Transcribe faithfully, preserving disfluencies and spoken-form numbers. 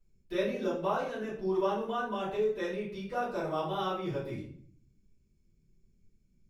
તેની લંબાઈ અને પૂર્વાનુમાન માટે તેની ટીકા કરવામાં આવી હતી.